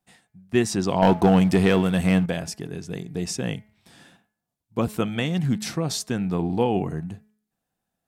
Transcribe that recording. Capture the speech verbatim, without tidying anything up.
this is all going to hell in a handbasket, as they, they say. But the man who trusts in the Lord